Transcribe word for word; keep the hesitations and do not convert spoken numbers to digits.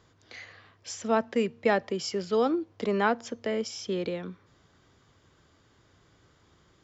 сваты пятый сезон тринадцатая серия